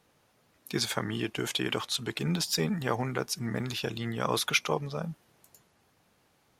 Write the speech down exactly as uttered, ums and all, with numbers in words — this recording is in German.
Diese Familie dürfte jedoch zu Beginn des zehnten Jahrhunderts in männlicher Linie ausgestorben sein.